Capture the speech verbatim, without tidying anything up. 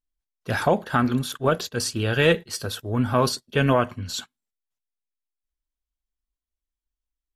Der Haupthandlungsort der Serie ist das Wohnhaus der Nortons.